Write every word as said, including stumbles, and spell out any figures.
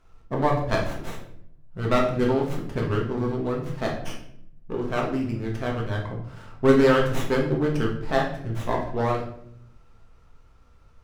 I want pets. And about the middle of September, the little ones hatch, but without leaving their tabernacle, where they are to spend the winter packed in soft water.